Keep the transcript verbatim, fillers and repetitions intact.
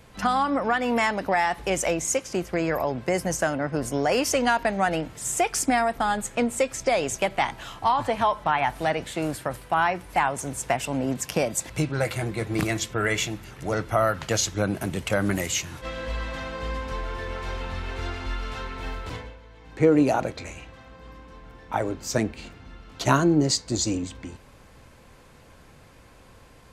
Tom Running Man McGrath is a sixty-three-year-old business owner who's lacing up and running six marathons in six days. Get that. All to help buy athletic shoes for five thousand special needs kids. People like him give me inspiration, willpower, discipline, and determination. Periodically, I would think, can this disease be